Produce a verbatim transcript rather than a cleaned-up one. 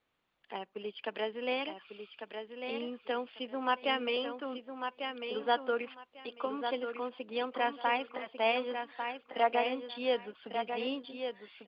É, política brasileira. É, política brasileira. Então fiz um mapeamento, então, fiz um mapeamento dos atores um mapeamento, e como que eles conseguiam traçar estratégias para a garantia do subsídio